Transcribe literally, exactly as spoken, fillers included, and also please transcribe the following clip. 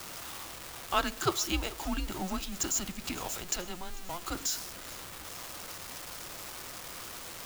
or the cups aim at cooling the overheated certificate of entitlement market.